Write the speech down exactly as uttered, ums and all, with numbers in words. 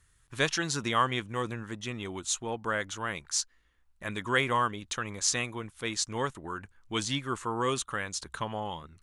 Veterans of the Army of Northern Virginia would swell Bragg's ranks, and the great army, turning a sanguine face northward, was eager for Rosecrans to come on.